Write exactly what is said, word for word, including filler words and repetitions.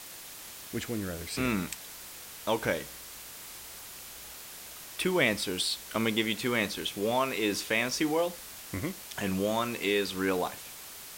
Which one you rather see? Mm. Okay. Two answers. I'm going to give you two answers. One is fantasy world, mm-hmm. and one is real life.